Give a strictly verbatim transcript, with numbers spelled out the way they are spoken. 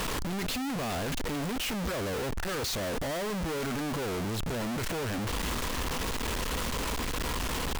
When the king arrived, a rich umbrella or parasol all embroidered in gold was borne before him.